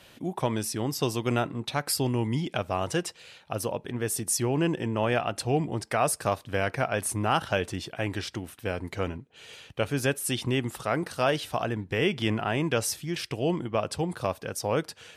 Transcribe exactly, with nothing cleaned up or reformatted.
Die E U-Kommission zur sogenannten Taxonomie erwartet, also ob Investitionen in neue Atom- und Gaskraftwerke als nachhaltig eingestuft werden können. Dafür setzt sich neben Frankreich vor allem Belgien ein, das viel Strom über Atomkraft erzeugt